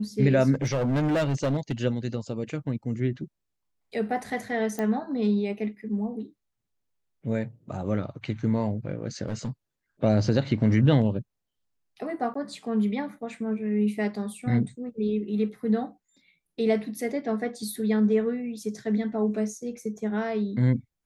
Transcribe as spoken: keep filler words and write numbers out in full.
Mais C'est là, m- genre, même là, récemment, t'es déjà monté dans sa voiture quand il conduit et tout? euh, pas très très récemment, mais il y a quelques mois, oui. Ouais, bah voilà, quelques mois, en vrai, ouais, c'est récent. Bah, c'est-à-dire qu'il conduit bien, en vrai. Ah oui, par contre, il conduit bien, franchement, je- il fait attention et Mm. tout, il est, il est prudent. Et il a toute sa tête, en fait, il se souvient des rues, il sait très bien par où passer, et cetera. Il, Mm.